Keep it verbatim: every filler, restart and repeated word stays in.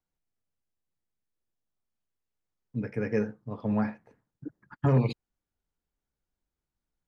ده كده كده رقم واحد.